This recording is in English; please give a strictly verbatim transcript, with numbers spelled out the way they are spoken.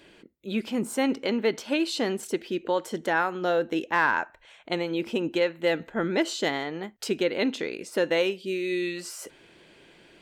You can send invitations to people to download the app, and then you can give them permission to get entries. So they use